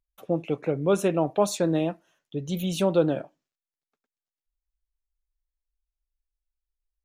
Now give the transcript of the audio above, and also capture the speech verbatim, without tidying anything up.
affronte le club mosellan pensionnaire de division d'honneur.